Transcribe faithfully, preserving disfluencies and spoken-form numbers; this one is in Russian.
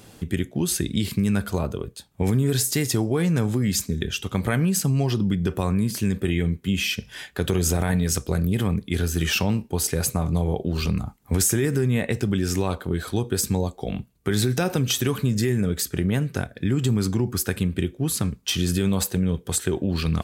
и перекусы, их не накладывать. В университете Уэйна выяснили, что компромиссом может быть дополнительный прием пищи, который заранее запланирован и разрешен после основного ужина. В исследовании это были злаковые хлопья с молоком. По результатам четырехнедельного эксперимента людям из группы с таким перекусом через девяносто минут после ужина